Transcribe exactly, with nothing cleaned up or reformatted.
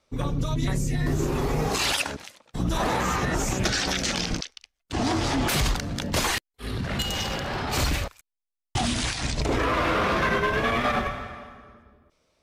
Cuando vieses, cuando vieses.